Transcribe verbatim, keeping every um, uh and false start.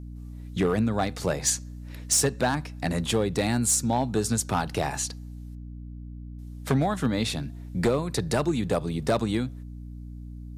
You're in the right place. Sit back and enjoy Dan's Small Business Podcast. For more information, go to w w w